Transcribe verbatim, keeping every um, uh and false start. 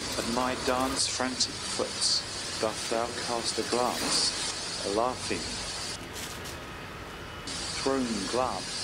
At my dance frantic foot doth thou cast a glance, a laughing, thrown glance.